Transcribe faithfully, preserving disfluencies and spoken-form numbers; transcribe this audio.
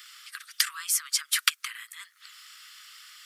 그리고 들어와 있으면 참 좋겠다라는